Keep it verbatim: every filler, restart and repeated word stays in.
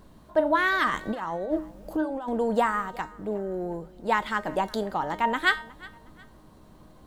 เป็นว่าเดี๋ยวคุณลุงลองดูยากับดูยาทากับยากินก่อนแล้วกันนะคะ